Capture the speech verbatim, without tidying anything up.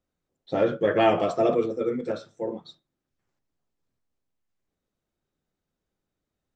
¿sabes? Pero claro, la pasta la puedes hacer de muchas formas.